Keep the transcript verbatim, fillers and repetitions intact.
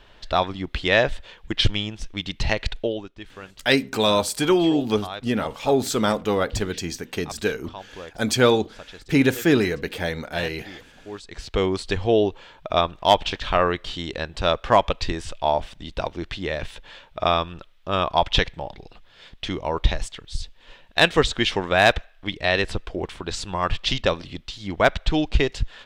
W P F, which means we detect all the different eight glass did all the you know wholesome outdoor activities that kids do until pedophilia became a of course expose the whole um, object hierarchy and uh, properties of the W P F um, uh, object model to our testers. And for Squish for Web, we added support for the Smart G W D Web Toolkit,